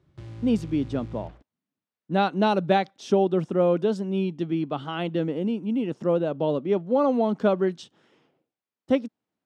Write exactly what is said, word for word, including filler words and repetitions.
It needs to be a jump ball. Not not a back shoulder throw. It doesn't need to be behind him. Any, you need to throw that ball up. You have one-on-one coverage. Take